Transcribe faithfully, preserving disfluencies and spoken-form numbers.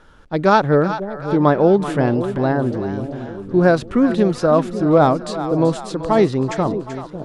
I got her through my old friend Blandly, who has proved himself throughout the most surprising trump.